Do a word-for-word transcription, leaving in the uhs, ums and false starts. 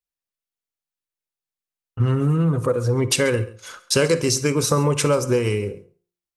Mm, me parece muy chévere. O sea que a ti sí te gustan mucho las de